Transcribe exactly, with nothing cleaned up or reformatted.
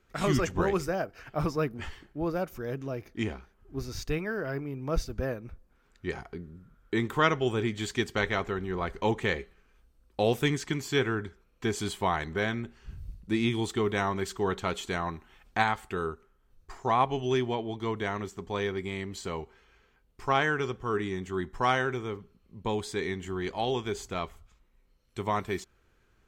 I was like, break. What was that? I was like, what was that, Fred? Like, yeah. Was a stinger? I mean, must have been. Yeah. Incredible that he just gets back out there and you're like, okay, all things considered, this is fine. Then the Eagles go down, they score a touchdown after probably what will go down as the play of the game. So prior to the Purdy injury, prior to the Bosa injury, all of this stuff, Devontae